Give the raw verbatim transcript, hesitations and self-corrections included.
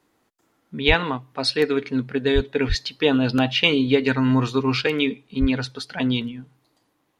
Мьянма последовательно придает первостепенное значение ядерному разоружению и нераспространению.